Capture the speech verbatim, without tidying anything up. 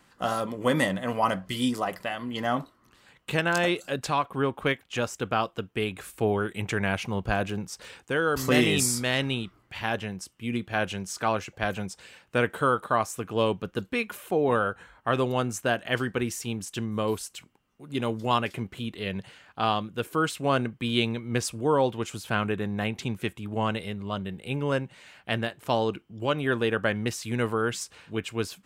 um, women and want to be like them, you know? Can I uh, talk real quick just about the big four international pageants? There are Please. many, many pageants, beauty pageants, scholarship pageants that occur across the globe, but the big four are the ones that everybody seems to most, you know, want to compete in. Um, the first one being Miss World, which was founded in nineteen fifty-one in London, England, and that followed one year later by Miss Universe, which was